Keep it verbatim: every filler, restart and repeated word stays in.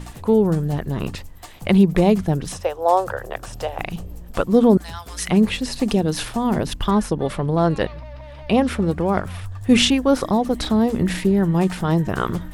schoolroom that night, and he begged them to stay longer next day. But little Nell was anxious to get as far as possible from London, and from the dwarf, who she was all the time in fear might find them.